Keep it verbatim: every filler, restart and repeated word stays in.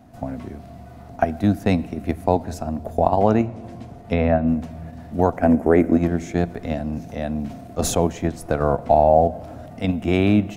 point of view. I do think if you focus on quality and work on great leadership and, and associates that are all engaged